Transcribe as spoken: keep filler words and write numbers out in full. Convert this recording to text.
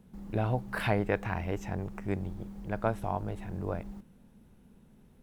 แล้วใครจะถ่ายให้ฉันคืนนี้แล้วก็ซ้อมให้ฉันด้วย